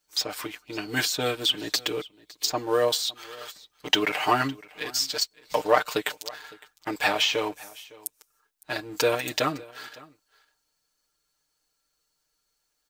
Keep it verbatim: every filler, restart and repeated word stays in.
So if we, you know, move servers, we need to do it somewhere else, or do it at home. It's just I'll right click, run PowerShell, and uh, you're done.